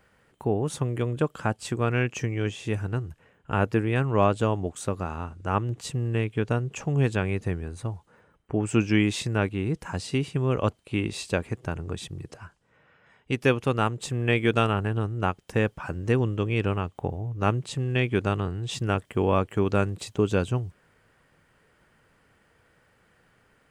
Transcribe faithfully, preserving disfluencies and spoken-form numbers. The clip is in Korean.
고 성경적 가치관을 중요시하는 아드리안 라저 목사가 남침례교단 총회장이 되면서 보수주의 신학이 다시 힘을 얻기 시작했다는 것입니다. 이때부터 남침례교단 안에는 낙태 반대 운동이 일어났고 남침례교단은 신학교와 교단 지도자 중